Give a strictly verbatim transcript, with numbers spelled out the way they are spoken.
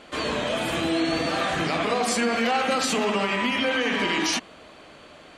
La prossima virata sono i mille metri.